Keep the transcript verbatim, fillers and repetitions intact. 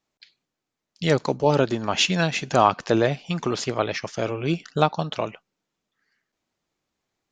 El coboară din mașină și dă actele, inclusiv ale șoferului, la control.